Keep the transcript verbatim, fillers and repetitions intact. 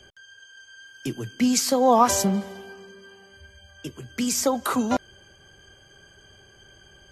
It would be so awesome. It would be so cool.